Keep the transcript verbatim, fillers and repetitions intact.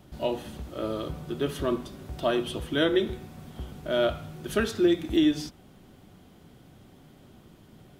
of uh, the different types of learning. Uh, the first leg is